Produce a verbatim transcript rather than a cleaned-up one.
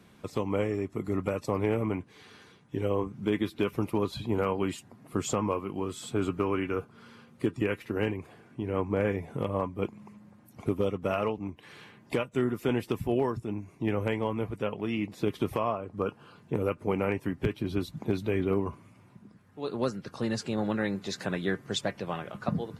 So May, they put good bats on him, and you know, the biggest difference was, you know, at least for some of it, was his ability to get the extra inning. You know, May, um, but Pivetta battled and got through to finish the fourth, and you know, hang on there with that lead, six to five. But you know, at that point, ninety-three pitches, his his day's over. Well, it wasn't the cleanest game. I'm wondering, just kind of your perspective on a, a couple of the